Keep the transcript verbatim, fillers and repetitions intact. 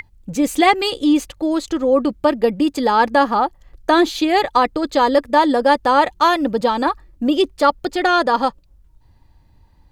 जिसलै में east coast road उप्पर गड्डी चला 'रदा हा तां शेयर आटो चालक दा लगातार हार्न बजाना मिगी चप चढ़ाऽ दा हा।